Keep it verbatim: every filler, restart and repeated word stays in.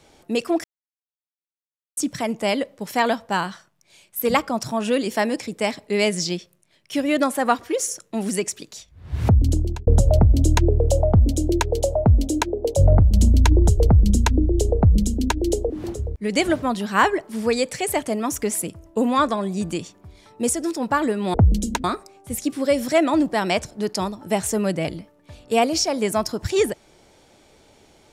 Mais concrètement, s'y prennent-elles pour faire leur part? C'est là qu'entrent en jeu les fameux critères E S G. Curieux d'en savoir plus? On vous explique. Le développement durable, vous voyez très certainement ce que c'est, au moins dans l'idée. Mais ce dont on parle moins, c'est ce qui pourrait vraiment nous permettre de tendre vers ce modèle. Et à l'échelle des entreprises,